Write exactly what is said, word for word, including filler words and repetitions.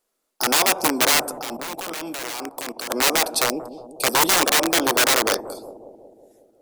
Anava timbrat amb un colom volant contornat d'argent que duia un ram de liberal bec.